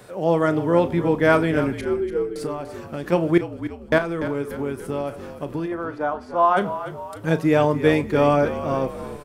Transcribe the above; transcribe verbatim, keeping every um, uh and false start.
all around the world, people gathering on a, uh, a couple weeks we gather with with uh, believers outside at the Allen Bank uh, uh,